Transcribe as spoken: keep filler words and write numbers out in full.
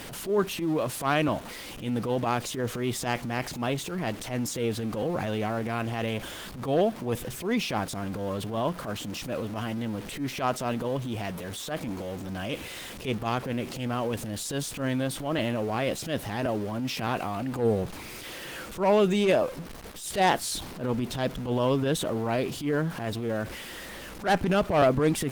four two final. In the goal box here for East Sac, Max Meister had ten saves in goal. Riley Aragon had a goal with three shots on goal as well. Carson Schmidt was behind him with two shots on goal. He had their second goal of the night. Cade Bachman came out with an assist during this one, and Wyatt Smith had a one shot on goal. For all of the uh, stats that will be typed below this uh, right here as we are wrapping up our Brinks